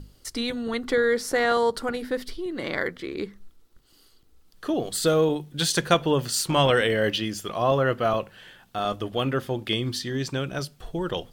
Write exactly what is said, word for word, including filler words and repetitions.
Steam Winter Sale twenty fifteen A R G. Cool. So just a couple of smaller A R Gs that all are about uh, the wonderful game series known as Portal.